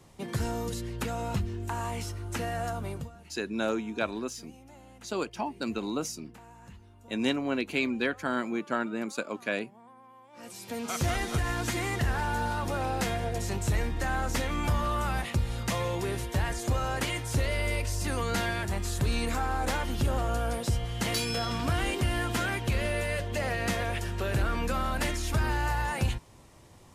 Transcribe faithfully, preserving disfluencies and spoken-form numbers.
Close your eyes, tell me what. Said, no, you got to listen. So it taught them to listen. And then when it came their turn, we turned to them and said, okay. Let's spend ten thousand hours and ten thousand more. Oh, if that's what it takes to learn that sweetheart of yours. And I might never get there, but I'm gonna try.